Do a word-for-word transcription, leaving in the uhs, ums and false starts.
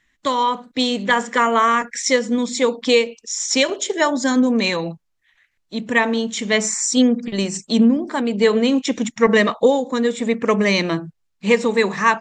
top das galáxias, não sei o quê. Se eu estiver usando o meu e para mim tiver simples e nunca me deu nenhum tipo de problema, ou quando eu tive problema, resolveu rápido.